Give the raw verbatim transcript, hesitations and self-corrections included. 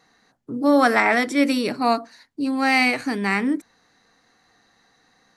不过我来了这里以后，因为很难